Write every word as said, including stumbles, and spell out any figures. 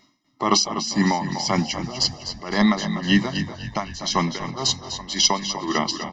Per Sant Simó i Sant Just, verema esmullida, tant si són verdes com si són madures.